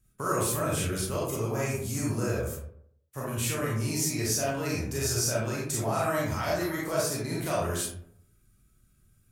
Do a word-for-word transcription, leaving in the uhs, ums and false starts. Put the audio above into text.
Burrow's furniture is built for the way you live. From ensuring easy assembly and disassembly to honoring highly requested new colors,